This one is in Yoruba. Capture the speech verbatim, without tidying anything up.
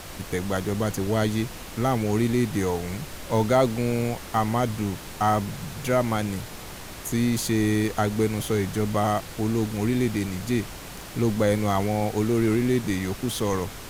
ìtẹ̀gbàjọba ti wáyé láwọn orílẹ̀-èdè ọ̀hún. Ọ̀gágun Ahmadu Abdramani tí í ṣe agbẹnusọ ìjọba ológun orílẹ̀-èdè Niger ló gba ẹnu àwọn olórí orílẹ̀-èdè yòókù sọ̀rọ̀.